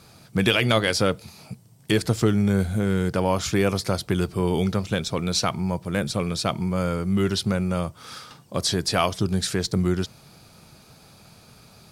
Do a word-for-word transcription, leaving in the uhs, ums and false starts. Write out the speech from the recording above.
Men det er rigtig nok, altså efterfølgende, øh, der var også flere, der, der spillede på ungdomslandsholdene sammen, og på landsholdene sammen øh, mødtes man, og, og til, til afslutningsfester mødtes.